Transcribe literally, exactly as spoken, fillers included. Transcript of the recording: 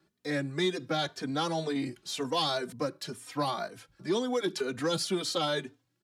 and made it back to not only survive, but to thrive. The only way to, to address suicide